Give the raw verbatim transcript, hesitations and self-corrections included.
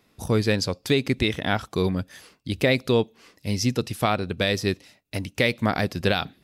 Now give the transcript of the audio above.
gooien zijn is al twee keer tegen aangekomen. Je kijkt op en je ziet dat die vader erbij zit en die kijkt maar uit het raam.